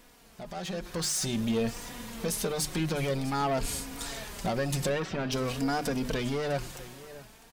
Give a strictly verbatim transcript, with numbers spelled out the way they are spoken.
La pace è possibile. Questo è lo spirito che animava la ventitreesima giornata di preghiera